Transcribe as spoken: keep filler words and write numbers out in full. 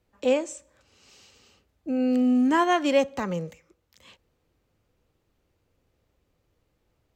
es nada directamente.